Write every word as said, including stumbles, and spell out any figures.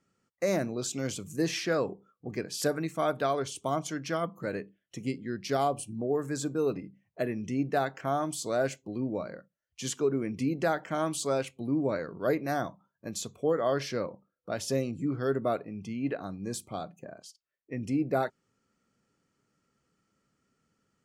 And listeners of this show will get a seventy-five dollars sponsored job credit to get your jobs more visibility at Indeed.com slash Blue Wire. Just go to Indeed.com slash Blue Wire right now and support our show by saying you heard about Indeed on this podcast. Indeed.com